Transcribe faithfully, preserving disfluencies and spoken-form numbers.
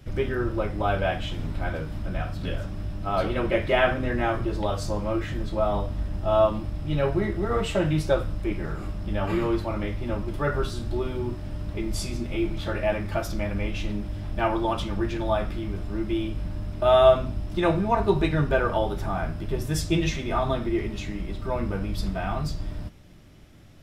bigger like live action kind of announcement. Yeah. Uh, you know, we got Gavin there now who does a lot of slow motion as well. Um, you know, we're, we're always trying to do stuff bigger. You know, we always want to make, you know, with Red versus. Blue, in season eight we started adding custom animation. Now we're launching original I P with Ruby. Um, you know, we want to go bigger and better all the time because this industry, the online video industry, is growing by leaps and bounds.